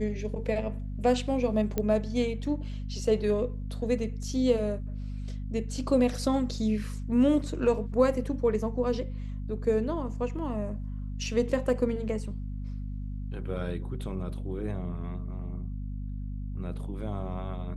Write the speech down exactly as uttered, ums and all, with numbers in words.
je repère vachement, genre même pour m'habiller et tout, j'essaye de re- trouver des petits, euh, des petits commerçants qui f- montent leur boîte et tout pour les encourager. Donc euh, non, franchement, euh, je vais te faire ta communication. Eh bah écoute, on a trouvé un, un- on a trouvé un,